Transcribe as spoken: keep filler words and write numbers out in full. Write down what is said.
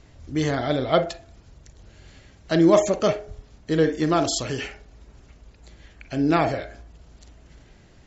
بها على العبد أن يوفقه إلى الإيمان الصحيح النافع